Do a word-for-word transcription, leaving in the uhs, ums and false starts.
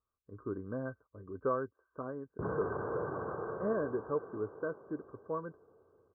including math, language arts, science, and social studies. And it helps you assess student performance